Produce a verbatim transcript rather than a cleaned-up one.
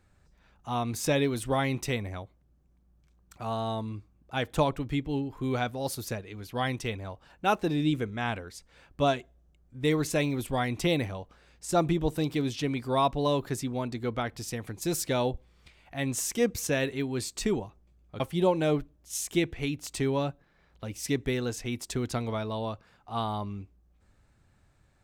um, said it was Ryan Tannehill. Um, I've talked with people who have also said it was Ryan Tannehill. Not that it even matters, but they were saying it was Ryan Tannehill. Some people think it was Jimmy Garoppolo because he wanted to go back to San Francisco. And Skip said it was Tua. If you don't know, Skip hates Tua. Like, Skip Bayless hates Tua Tagovailoa. Um,